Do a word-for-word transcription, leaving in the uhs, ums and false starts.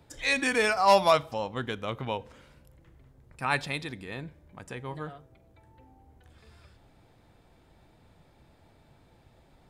Ended it. Oh, my fault. We're good, though. Come on. Can I change it again? My takeover? No.